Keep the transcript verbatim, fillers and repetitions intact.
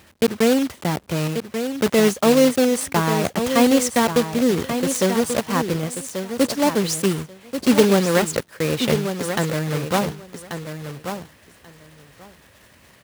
It rained that day, but there is always in the sky a tiny scrap of blue at the service of happiness, which lovers see, even when the rest of creation is under an umbrella.